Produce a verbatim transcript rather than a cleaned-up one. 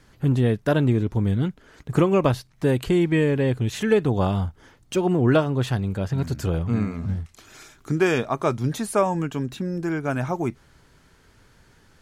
현재 다른 리그들 보면은 그런 걸 봤을 때 케이비엘의 그 신뢰도가 조금은 올라간 것이 아닌가 생각도 음. 들어요. 음. 네. 근데 아까 눈치 싸움을 좀 팀들 간에 하고 있